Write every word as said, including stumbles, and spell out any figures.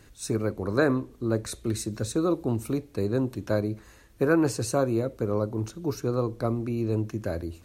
Si recordem, l'explicitació del conflicte identitari era necessària per a la consecució del canvi identitari.